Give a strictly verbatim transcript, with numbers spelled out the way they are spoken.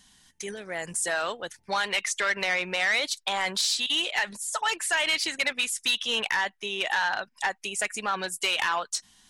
DiLorenzo with One Extraordinary Marriage, and she, I'm so excited, she's going to be speaking at the uh, at the Sexy Mamas Day Out